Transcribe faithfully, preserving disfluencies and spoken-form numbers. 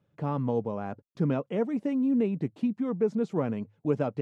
Com mobile app to mail everything you need to keep your business running with up to